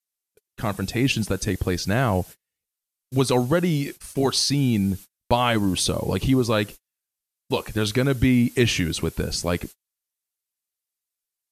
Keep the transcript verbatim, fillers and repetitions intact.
confrontations that take place now was already foreseen by Rousseau. Like, he was like, look, there's going to be issues with this. Like,